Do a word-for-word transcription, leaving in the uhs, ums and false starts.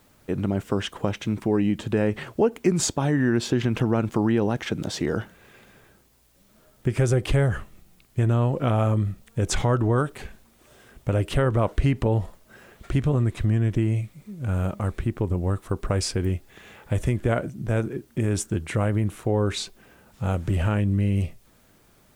Into my first question for you today. What inspired your decision to run for re-election this year? Because I care. You know, um, it's hard work, but I care about people. People in the community uh, are people that work for Price City. I think that that is the driving force uh, behind me